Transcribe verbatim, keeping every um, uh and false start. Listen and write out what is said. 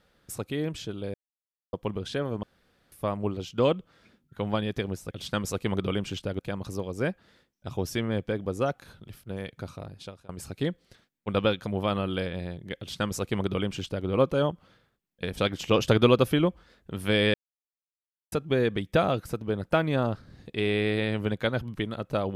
משחקים של הפועל באר שבע ומחליפה מול אשדוד, וכמובן יתר משחק, על שני המשחקים הגדולים של שתי הגדולים המחזור הזה. אנחנו עושים פרק בזק לפני, ככה, ישר אחרי המשחקים. אנחנו נדבר כמובן על, על שני המשחקים הגדולים של שתי הגדולות היום, אפשר להגיד שתי הגדולות אפילו, וקצת בביתר, קצת בנתניה, ונקנח בפינת ה...